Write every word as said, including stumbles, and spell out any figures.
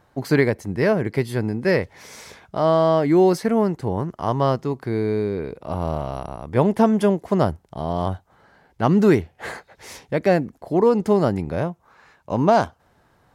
목소리 같은데요? 이렇게 해주셨는데, 아, 요 새로운 톤, 아마도 그, 아, 명탐정 코난, 아, 남도일. 약간 그런 톤 아닌가요? 엄마!